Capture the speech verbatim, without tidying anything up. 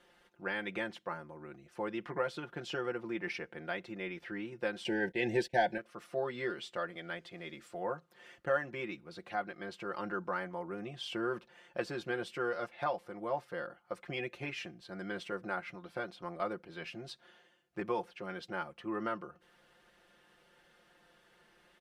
ran against Brian Mulroney for the Progressive Conservative leadership in nineteen eighty-three, then served in his cabinet for four years starting in nineteen eighty-four. Perrin Beatty was a cabinet minister under Brian Mulroney, served as his Minister of Health and Welfare, of Communications, and the Minister of National Defence, among other positions. They both join us now to remember.